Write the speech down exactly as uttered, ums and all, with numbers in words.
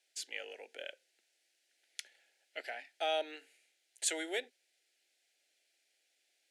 me a little bit. Okay. Um, so we went